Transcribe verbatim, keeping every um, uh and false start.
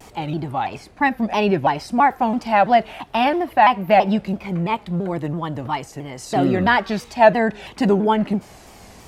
any device, print from any device, smartphone, tablet, and the fact that you can connect more than one device to this. So mm. you're not just tethered to the one computer.